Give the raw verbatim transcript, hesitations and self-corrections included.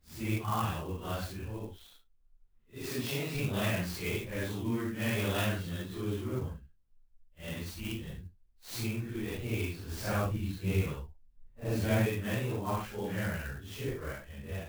sitting Isle of Blessed Hopes. Its enchanting landscape has lured many a landsman to his ruin, and its deepen, seen through the haze of the southeast gale, has guided many a watchful mariner to shipwreck and death.